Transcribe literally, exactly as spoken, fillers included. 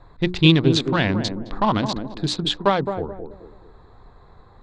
Fifteen of his friends promised to subscribe for it.